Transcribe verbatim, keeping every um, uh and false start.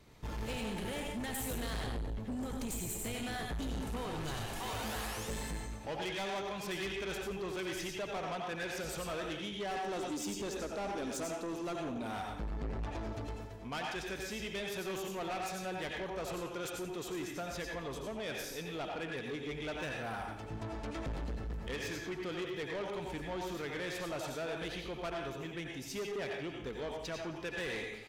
En Red Nacional, Notisistema informa. Obligado a conseguir tres puntos de visita para mantenerse en zona de liguilla, Atlas visita esta tarde al Santos Laguna. Manchester City vence dos uno al Arsenal y acorta solo tres puntos su distancia con los Gunners en la Premier League de Inglaterra. El circuito Live de Golf confirmó hoy su regreso a la Ciudad de México para el dos mil veintisiete a Club de Golf Chapultepec.